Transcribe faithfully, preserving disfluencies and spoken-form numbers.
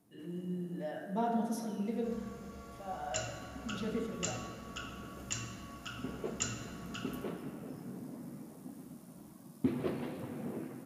ال- بعد ما تصل الليفل فمش هتفرق يعني.